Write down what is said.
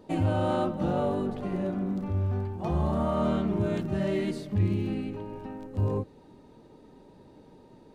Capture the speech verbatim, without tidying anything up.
About him, onward they speed.